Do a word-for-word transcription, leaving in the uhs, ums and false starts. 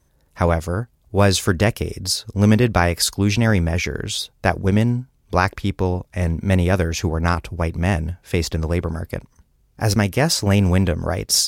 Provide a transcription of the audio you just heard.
however, was for decades limited by exclusionary measures that women, Black people, and many others who were not white men faced in the labor market. As my guest Lane Windham writes,